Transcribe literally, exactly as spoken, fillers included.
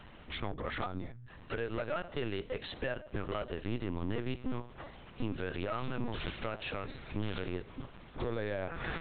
vprašanje. Predlagatelji, ekspertne vlade vidimo nevidno in verjamemo, da ta čas neverjetno. Tole je